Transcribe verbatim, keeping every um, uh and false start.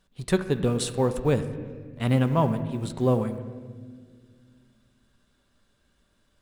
He took the dose forthwith, and in a moment he was glowing.